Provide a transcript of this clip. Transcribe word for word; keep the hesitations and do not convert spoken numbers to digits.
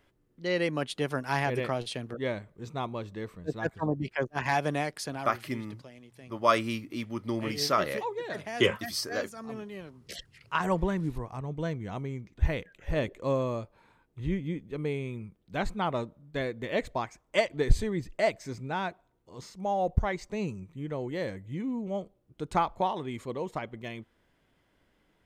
It ain't much different. I have it the cross-gen version. Yeah, it's not much different. It's that's not only because I have an X and I Back refuse in to play anything. The way he, he would normally hey, say it. it. Oh, yeah. It has, yeah. It has, has, I, mean, you know. I don't blame you, bro. I don't blame you. I mean, heck, heck, uh, you, you. I mean, that's not a, that the Xbox, the Series X is not a small price thing. You know, yeah, you want the top quality for those type of games.